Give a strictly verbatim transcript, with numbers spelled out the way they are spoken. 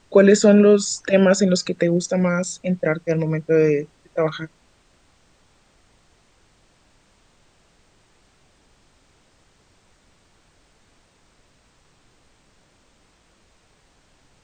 ¿Cuáles son los temas en los que te gusta más entrarte al momento de, de trabajar?